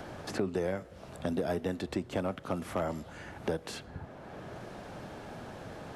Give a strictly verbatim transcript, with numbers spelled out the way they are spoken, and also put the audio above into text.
still there, and the identity cannot confirm that